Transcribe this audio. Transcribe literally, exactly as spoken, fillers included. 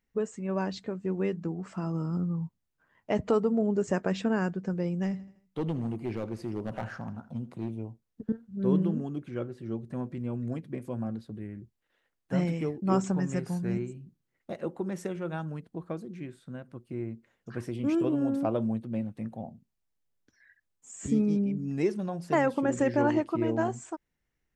Assim, eu acho que eu vi o Edu falando. É todo mundo ser apaixonado também, né? Todo mundo que joga esse jogo apaixona. É incrível. Todo Uhum. mundo que joga esse jogo tem uma opinião muito bem formada sobre ele. Tanto que É, eu, eu nossa, mas é bom mesmo. comecei. É, eu comecei a jogar muito por causa disso, né? Porque eu pensei, gente, todo mundo Uhum. fala muito bem, não tem como. E, e- e Sim. mesmo não sendo É, um eu estilo de comecei pela jogo que eu. recomendação.